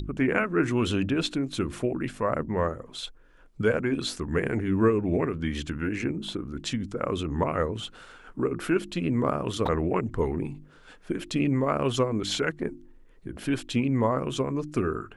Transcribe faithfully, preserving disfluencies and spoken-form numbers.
but the average was a distance of forty-five miles. That is, the man who rode one of these divisions of the two thousand miles rode fifteen miles on one pony, fifteen miles on the second, and fifteen miles on the third.